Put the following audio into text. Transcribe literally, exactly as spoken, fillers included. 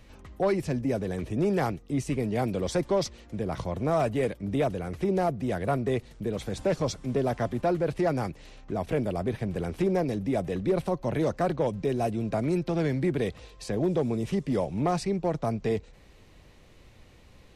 Hoy es el día de la encinina y siguen llegando los ecos de la jornada de ayer, día de la encina, día grande de los festejos de la capital berciana. La ofrenda a la Virgen de la Encina en el día del Bierzo corrió a cargo del Ayuntamiento de Bembibre, segundo municipio más importante